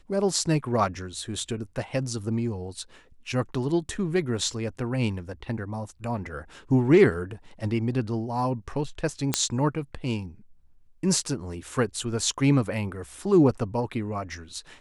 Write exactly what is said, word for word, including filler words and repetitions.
Rattlesnake Rogers, who stood at the heads of the mules, jerked a little too vigorously at the rein of the tender-mouthed Donder, who reared and emitted a loud, protesting snort of pain. Instantly, Fritz, with a scream of anger, flew at the bulky Rogers,